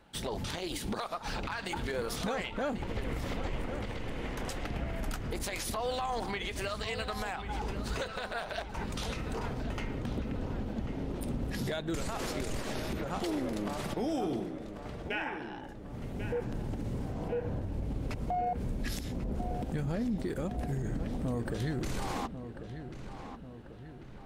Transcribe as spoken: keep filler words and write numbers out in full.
slow pace, bro. I need to be able to sprint. No, no. It takes so long for me to get to the other end of the map. You gotta do the hop skill. Do the hop skill. Ooh. Nah. Yo, how do you get up here? Oh, okay, here. Okay, here.